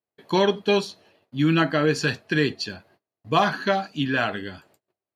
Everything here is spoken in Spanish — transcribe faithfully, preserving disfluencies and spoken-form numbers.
cortos y una cabeza estrecha, baja y larga.